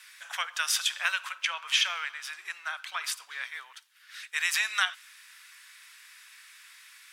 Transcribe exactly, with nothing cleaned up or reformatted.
The quote does such an eloquent job of showing is it in that place that we are healed. It is in that